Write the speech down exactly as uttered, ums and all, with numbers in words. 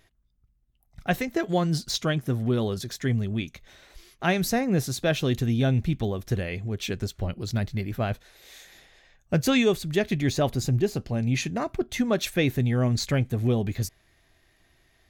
I think that one's strength of will is extremely weak. I am saying this especially to the young people of today, which at this point was nineteen eighty-five. Until you have subjected yourself to some discipline, you should not put too much faith in your own strength of will, because